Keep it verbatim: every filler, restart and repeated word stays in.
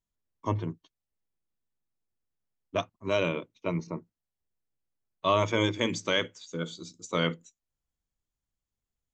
كونتيننت. لا لا لا لا، استنى استنى. اه انا فهمت فهمت استوعبت استوعبت استوعبت.